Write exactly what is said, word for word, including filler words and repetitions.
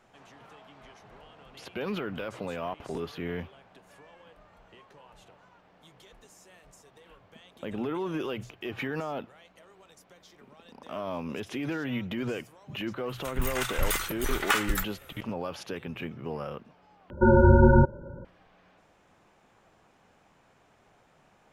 Spins are definitely awful this year. Like literally, like if you're not, um, it's either you do that Juco was talking about with the L two, or you're just using the left stick and juke people out.